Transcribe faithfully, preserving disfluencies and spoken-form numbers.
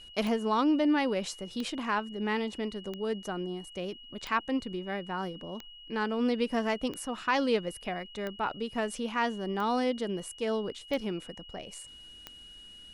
It has long been my wish that he should have the management of the woods on the estate, which happen to be very valuable, not only because I think so highly of his character, but because he has the knowledge and the skill which fit him for the place.